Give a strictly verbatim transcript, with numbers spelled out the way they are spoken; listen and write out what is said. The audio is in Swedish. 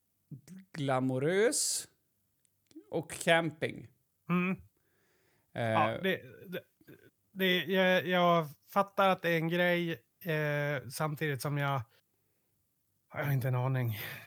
glamorös och camping. Mm. Uh, ja, det, det, det, jag, jag fattar att det är en grej eh, samtidigt som jag jag har inte en aning.